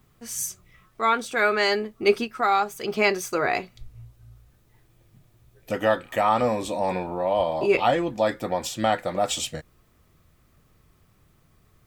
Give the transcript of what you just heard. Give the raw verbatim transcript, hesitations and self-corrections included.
Braun Strowman, Nikki Cross, and Candice LeRae. The Garganos on Raw. Yeah. I would like them on SmackDown. That's just me.